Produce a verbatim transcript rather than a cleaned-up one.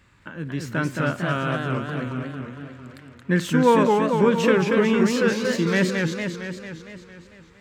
a distanza nel suo Vulture Prince si mescola